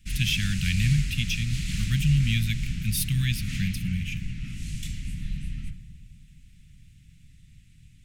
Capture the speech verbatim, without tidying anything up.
to share dynamic teaching, original music, and stories of transformation.